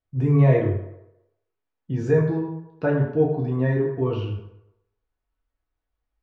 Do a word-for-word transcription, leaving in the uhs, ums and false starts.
Dinheiro. Exemplo: tenho pouco dinheiro hoje.